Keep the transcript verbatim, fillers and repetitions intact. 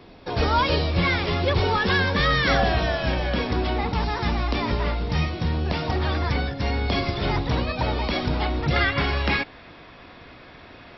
所以战士火辣辣。